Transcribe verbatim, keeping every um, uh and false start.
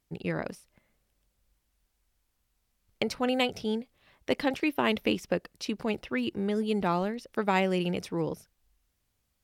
euros. In twenty nineteen, the country fined Facebook two point three million dollars for violating its rules.